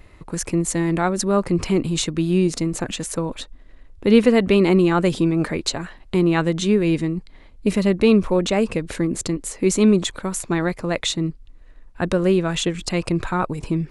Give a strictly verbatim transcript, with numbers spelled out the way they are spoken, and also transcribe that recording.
was concerned, I was well content he should be used in such a sort. But if it had been any other human creature, any other Jew even, if it had been poor Jacob, for instance, whose image crossed my recollection, I believe I should have taken part with him.